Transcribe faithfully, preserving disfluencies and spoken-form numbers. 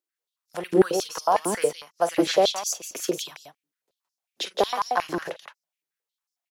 В любой ситуации возвращайтесь к себе. Читает автор.